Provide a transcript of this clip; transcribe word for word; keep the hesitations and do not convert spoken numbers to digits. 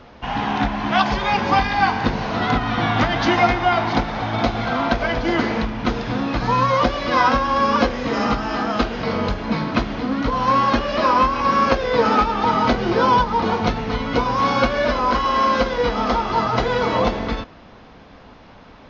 Merci d'être frère. Thank you very much. Thank you.